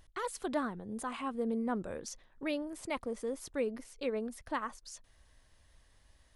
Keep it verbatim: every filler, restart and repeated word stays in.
As for diamonds, I have them in numbers. Rings, necklaces, sprigs, earrings, clasps.